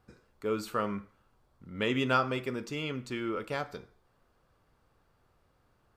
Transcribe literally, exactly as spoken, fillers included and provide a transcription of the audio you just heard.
goes from maybe not making the team to a captain.